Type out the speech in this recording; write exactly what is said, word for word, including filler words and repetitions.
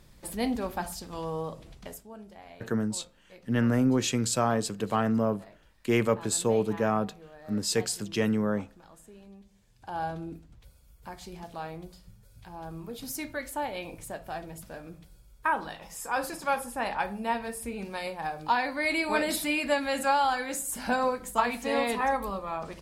It's an indoor festival. It's one day. Sacraments, and in languishing sighs of divine love, gave up his soul to God on the sixth of January. Um, actually headlined, um, which was super exciting, except that I missed them. Alice, I was just about to say, I've never seen Mayhem. I really want to see them as well. I was so excited. I feel terrible about it.